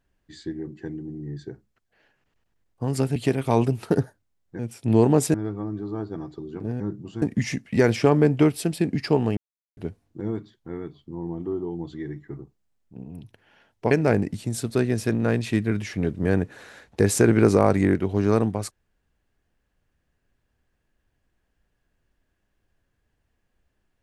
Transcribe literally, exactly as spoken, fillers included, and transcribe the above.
hissediyorum kendimi niyeyse. Ama zaten bir kere kaldın. Ya, Evet. Normal sen senede kalınca zaten atılacağım. Evet, bu sene üç, yani şu an ben dörtsem senin üç olman gerekiyordu. evet, evet, normalde öyle olması gerekiyordu. Hmm. Bak ben de aynı ikinci sınıftayken senin aynı şeyleri düşünüyordum. Yani dersler biraz ağır geliyordu. Hocaların baskı